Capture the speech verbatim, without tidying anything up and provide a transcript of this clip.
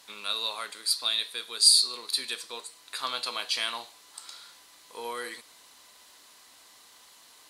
and a little hard to explain. If it was a little too difficult, comment on my channel, or you